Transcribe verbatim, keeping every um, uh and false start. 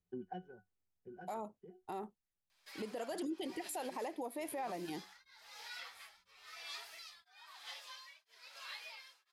الاذى الاذى اه ايه اه للدرجه دي ممكن تحصل لحالات وفاه فعلا يعني.